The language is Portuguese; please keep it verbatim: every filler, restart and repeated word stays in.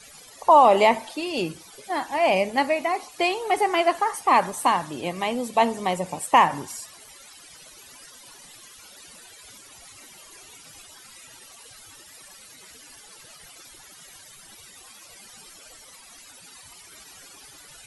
Olha, aqui, na- é, na verdade tem, mas é mais afastado, sabe? É mais os bairros mais afastados.